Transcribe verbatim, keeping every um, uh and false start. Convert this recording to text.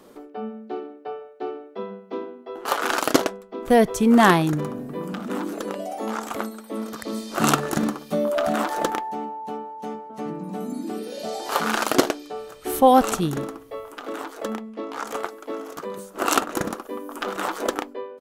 thirty-nine, forty,